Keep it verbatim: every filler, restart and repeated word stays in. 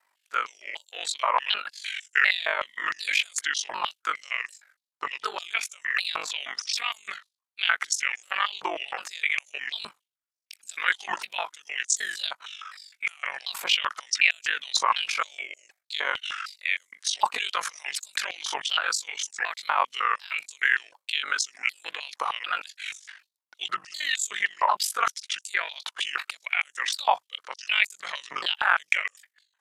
och sådär. Men, eh, men nu känns det ju som att den där, den där dåliga stämningen som försvann med Cristiano Ronaldo och hanteringen av honom, den har ju kommit tillbaka gånger tio när han har försökt hantera Jadon Sancho och eh, eh, saker utanför hans kontroll som så är så såklart med eh, Anthony och eh, Mason Greenwood och allt det här. Men, och det blir så himla abstrakt tycker jag att peka på ägarskapet, att United behöver nya ägare.